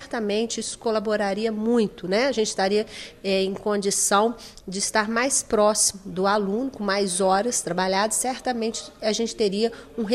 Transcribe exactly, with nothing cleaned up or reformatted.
certamente isso colaboraria muito, né? A gente estaria é, em condição de estar mais próximo do aluno, com mais horas trabalhadas, certamente a gente teria um